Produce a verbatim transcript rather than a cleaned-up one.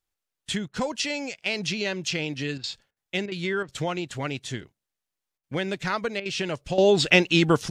to coaching and G M changes in the year of twenty twenty-two, when the combination of Poles and Eberflus